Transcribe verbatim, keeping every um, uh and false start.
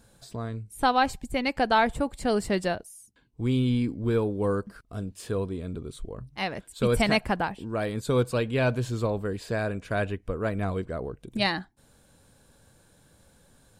Line. Savaş bitene kadar çok çalışacağız. We will work until the end of this war. Evet, so bitene kind, kadar. Right, and so it's like, yeah, this is all very sad and tragic, but right now we've got work to do. Yeah.